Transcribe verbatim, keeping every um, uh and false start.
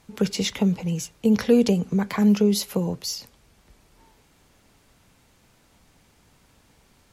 British companies, including MacAndrews Forbes.